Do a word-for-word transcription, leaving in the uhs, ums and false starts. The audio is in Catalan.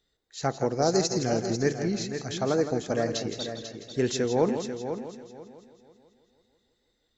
S'acordà destinar el primer pis a sala de conferències i el segon